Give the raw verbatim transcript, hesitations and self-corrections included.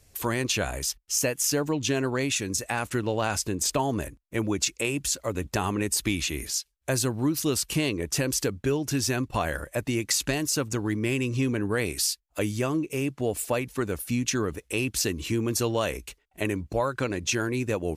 franchise set several generations after the last installment, in which apes are the dominant species. As a ruthless king attempts to build his empire at the expense of the remaining human race, a young ape will fight for the future of apes and humans alike and embark on a journey that will